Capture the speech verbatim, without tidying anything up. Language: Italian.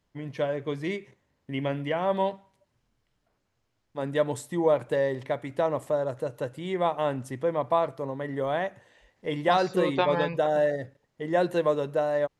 cominciare così, li mandiamo. Mandiamo Stewart e il capitano a fare la trattativa, anzi, prima partono meglio è, e gli altri vado a dare, e gli altri vado a dare